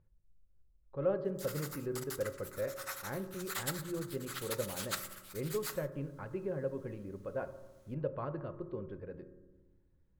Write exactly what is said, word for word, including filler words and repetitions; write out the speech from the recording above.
Collagen பதினெட்டிலிருந்து பெறப்பட்ட anti angiogenic புரதமான endostatin அதிக அளவுகளில் இருப்பதால் இந்த பாதுகாப்பு தோன்றுகிறது.